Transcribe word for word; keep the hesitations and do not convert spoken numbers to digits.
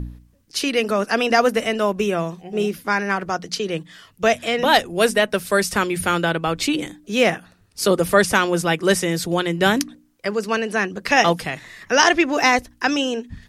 cheating goes, I mean, that was the end all be all, mm-hmm. me finding out about the cheating. But in, But was that the first time you found out about cheating? Yeah. So the first time was like, listen, it's one and done? It was one and done because okay. a lot of people ask, I mean,